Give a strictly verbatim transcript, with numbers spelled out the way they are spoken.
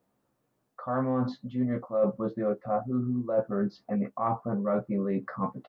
Carmont's junior club was the Otahuhu Leopards in the Auckland Rugby League competition.